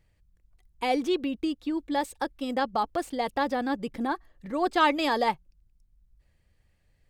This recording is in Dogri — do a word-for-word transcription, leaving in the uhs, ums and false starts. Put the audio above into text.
L G B T Q plus हक्कें दा बापस लैता जाना दिक्खना रोह् चाढ़ने आह्‌ला ऐ।